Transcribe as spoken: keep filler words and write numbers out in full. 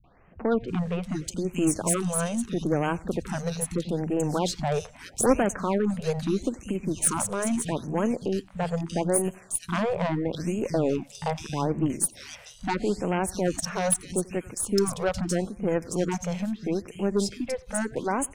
Report invasive species online through the Alaska Department of Fish and Game website or by calling the Invasive Species Hotline at one eight seven seven I N V A S Y V. Southeast Alaska's House District two Representative Rebecca Hemschuk was in Petersburg last